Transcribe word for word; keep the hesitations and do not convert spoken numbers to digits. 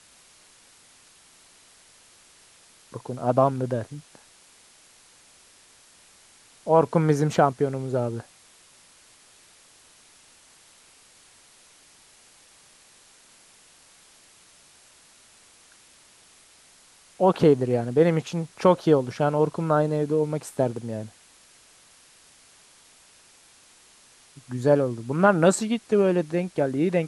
Bakın adamdı derin. Orkun bizim şampiyonumuz abi. Okeydir yani. Benim için çok iyi oldu. Şu an Orkun'la aynı evde olmak isterdim yani. Güzel oldu. Bunlar nasıl gitti böyle denk geldi? İyi denk